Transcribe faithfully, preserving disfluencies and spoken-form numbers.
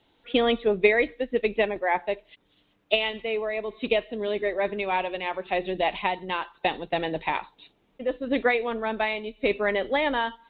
appealing to a very specific demographic, and they were able to get some really great revenue out of an advertiser that had not spent with them in the past. This was a great one run by a newspaper in Atlanta,